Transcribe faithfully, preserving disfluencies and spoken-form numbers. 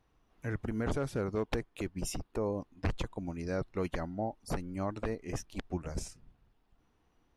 El primer sacerdote que visitó dicha comunidad lo llamó "Señor de Esquipulas".